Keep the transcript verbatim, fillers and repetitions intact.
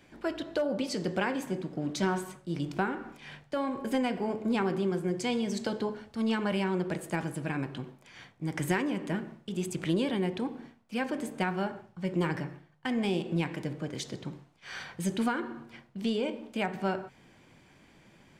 което то обича да прави след около час или два, то за него няма да има значение, защото то няма реална представа за времето. Наказанията и дисциплинирането трябва да става веднага, а не някъде в бъдещето. Затова вие трябва